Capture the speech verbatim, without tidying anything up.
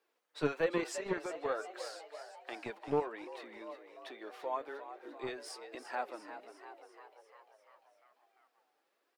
so that they may see your good works and give glory to you, to your Father who is in heaven.